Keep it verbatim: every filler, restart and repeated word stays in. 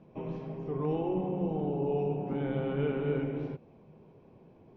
Throw